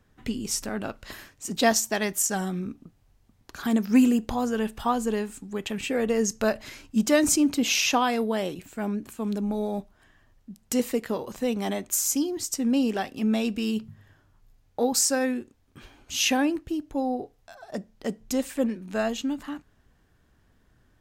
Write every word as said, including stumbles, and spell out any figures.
Happy startup suggests that it's um, kind of really positive, positive, which I'm sure it is, but you don't seem to shy away from, from the more difficult thing. And it seems to me like you may be also showing people a, a different version of happiness.